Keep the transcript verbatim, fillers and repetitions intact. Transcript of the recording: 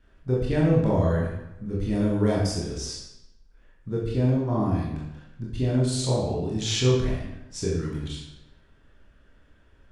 The piano bard, the piano rhapsodist. The piano mind, the piano soul is Chopin, said Rubens.